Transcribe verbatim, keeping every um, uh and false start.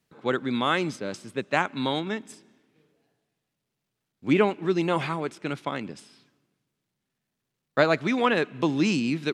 What it reminds us is that that moment, we don't really know how it's going to find us. Right? Like we want to believe that